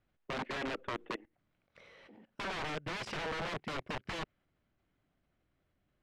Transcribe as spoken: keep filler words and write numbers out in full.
Buongiorno a tutti. Allora, deve essere un momento importante